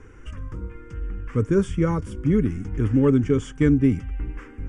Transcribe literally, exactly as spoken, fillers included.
But this yacht's beauty is more than just skin deep.